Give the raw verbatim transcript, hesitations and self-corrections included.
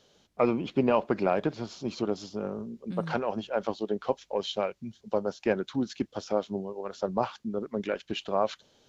Also ich bin ja auch begleitet, das ist nicht so, dass es, äh, und man mhm. kann auch nicht einfach so den Kopf ausschalten, weil man es gerne tut. Es gibt Passagen, wo man, wo man das dann macht und dann wird man gleich bestraft.